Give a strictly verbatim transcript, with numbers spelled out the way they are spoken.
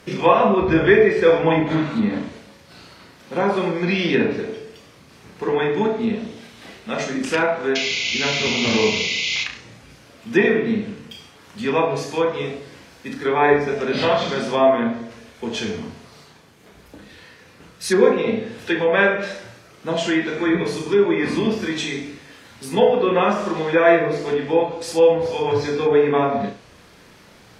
з вами дивитися в майбутнє. Разом мріяти про майбутнє нашої церкви і нашого народу. Дивні діла Господні відкриваються перед нашими з вами очима. Сьогодні, в той момент нашої такої особливої зустрічі, знову до нас промовляє Господь Бог словом свого святого Євангелія.